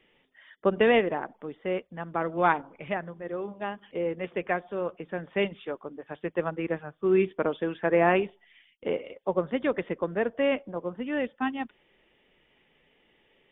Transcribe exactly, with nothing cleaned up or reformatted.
Pontevedra, pois é number one, é a número unha, eh, neste caso é Sanxenxo, con dezasete bandeiras azuis para os seus areais, eh, o concello que se converte no Concello de España